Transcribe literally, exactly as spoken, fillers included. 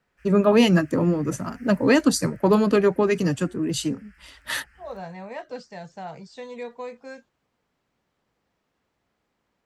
自分が親になって思うとさ、なんか親としても子供と旅行できるのはちょっと嬉しいよね。そうだね。親としてはさ、一緒に旅行行く